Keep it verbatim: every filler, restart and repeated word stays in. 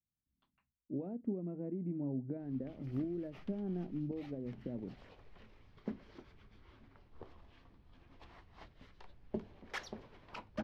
Watu wa magharibi mwa Uganda hula sana mboga ya shabwe.